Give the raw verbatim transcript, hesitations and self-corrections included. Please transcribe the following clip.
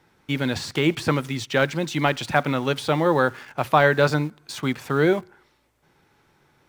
even escape some of these judgments. You might just happen to live somewhere where a fire doesn't sweep through.